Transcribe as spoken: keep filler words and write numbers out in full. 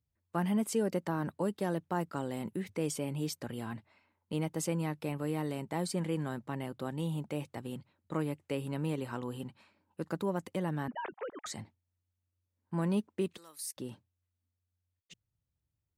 vaan hänet sijoitetaan oikealle paikalleen yhteiseen historiaan, niin että sen jälkeen voi jälleen täysin rinnoin paneutua niihin tehtäviin, projekteihin ja mielihaluihin, jotka tuovat elämään tarkoituksen. Monique Bitlowski.